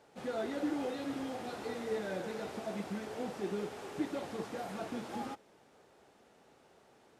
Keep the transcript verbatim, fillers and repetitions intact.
Il y a du lourd, il y a du lourd, et euh, des garçons habitués, on sait de Peter Soska, Matheus.